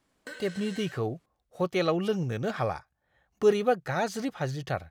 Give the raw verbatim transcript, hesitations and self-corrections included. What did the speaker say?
टेपनि दैखौ ह'टेलाव लोंनोनो हाला, बोरैबा गाज्रि-फाज्रिथार!